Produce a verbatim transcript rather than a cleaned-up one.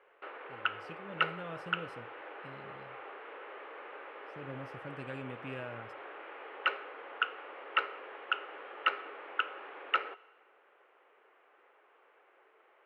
Eh, así que bueno, andaba haciendo eso. Eh, solo me hace falta que alguien me pida.